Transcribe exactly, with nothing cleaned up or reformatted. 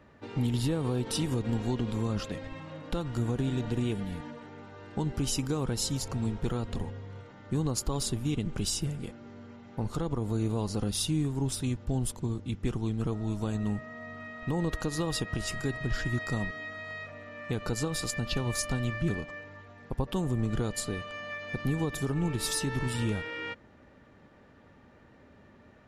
Нельзя войти в одну воду дважды. Так говорили древние. Он присягал российскому императору, и он остался верен присяге. Он храбро воевал за Россию в русско-японскую и Первую мировую войну, но он отказался присягать большевикам и оказался сначала в стане белых, а потом в эмиграции. От него отвернулись все друзья.